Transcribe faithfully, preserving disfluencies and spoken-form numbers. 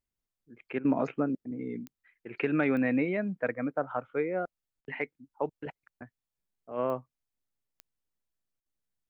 الكلمة أصلا يعني الكلمة يونانيا ترجمتها الحرفية الحكمة، حب الحكمة. اه.